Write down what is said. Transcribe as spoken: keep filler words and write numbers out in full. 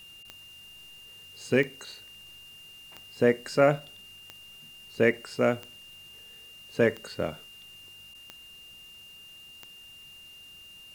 sex, sexa, sexa, sexa.